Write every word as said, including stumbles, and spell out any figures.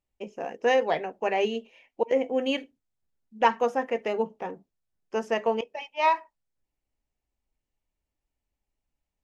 Eso. Entonces, bueno, por ahí puedes unir las cosas que te gustan. Entonces, con esta idea